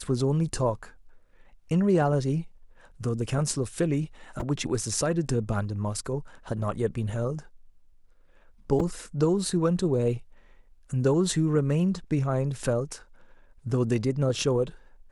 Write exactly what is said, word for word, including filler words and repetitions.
It was only talk. In reality, though the Council of Philly, at which it was decided to abandon Moscow, had not yet been held, both those who went away and those who remained behind felt, though they did not show it,